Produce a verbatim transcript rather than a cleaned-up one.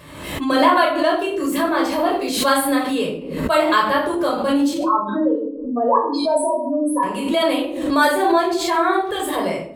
मला वाटलं की तुझा माझ्यावर विश्वास नाहीये, पण आता तू कंपनीची आव्हाने मला विश्वासात घेऊन सांगितल्याने माझं मन शांत झालंय.